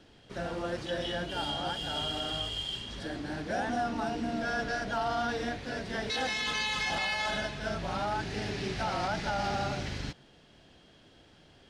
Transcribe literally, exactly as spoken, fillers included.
तव जय गाथा जनगण मंगलदायक जय भारत भाग्य विधाता।